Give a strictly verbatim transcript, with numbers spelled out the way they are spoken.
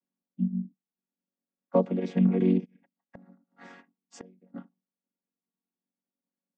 Population बड़ी सही है ना।